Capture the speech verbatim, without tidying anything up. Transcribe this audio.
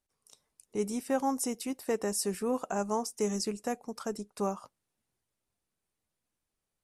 Les différentes études faites à ce jour avancent des résultats contradictoires.